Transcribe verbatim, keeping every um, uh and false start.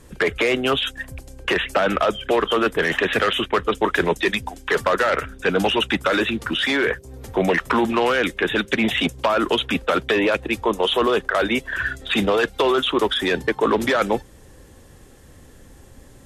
pequeños que están a puertas de tener que cerrar sus puertas porque no tienen con qué pagar. Tenemos hospitales inclusive, como el Club Noel, que es el principal hospital pediátrico no solo de Cali, sino de todo el suroccidente colombiano,